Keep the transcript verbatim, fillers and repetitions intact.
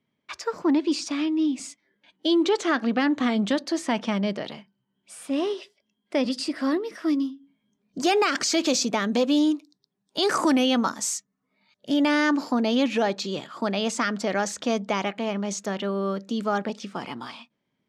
حتی خونه بیشتر نیست. اینجا تقریباً پنجاه تا سکنه داره. سیف، داری چی کار میکنی؟ یه نقشه کشیدم ببین. این خونه ماست. اینم خونه راجیه. خونه سمت راست که در قرمز داره و دیوار به دیوار ماه.